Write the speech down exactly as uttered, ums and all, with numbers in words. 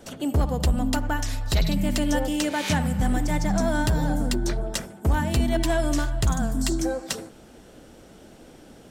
Impopo como papa, checking can feel lucky if I try me that my jaja. Oh, why you dey blow my heart?